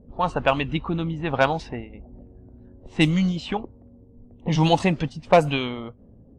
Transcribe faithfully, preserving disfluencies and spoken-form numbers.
Au moins, ça permet d'économiser vraiment ses, ses munitions. Et je vais vous montrer une petite phase de,